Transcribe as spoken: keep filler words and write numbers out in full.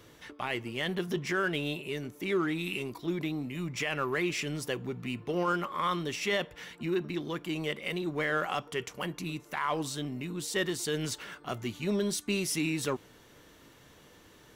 By the end of the journey, in theory, including new generations that would be born on the ship, you would be looking at anywhere up to twenty thousand new citizens of the human species